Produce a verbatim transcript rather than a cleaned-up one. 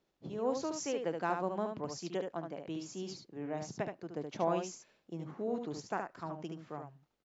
He also said the government proceeded on that basis with respect to the choice in who to start counting from.